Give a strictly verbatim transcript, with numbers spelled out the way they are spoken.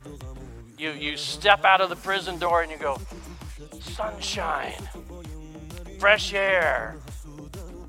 You, you step out of the prison door and you go, sunshine, fresh air,